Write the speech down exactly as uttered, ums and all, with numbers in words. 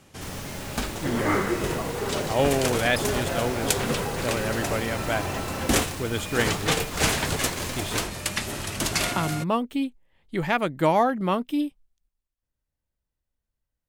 Oh, that's just Otis telling everybody I'm back with a stranger. He said, "A monkey? You have a guard monkey?"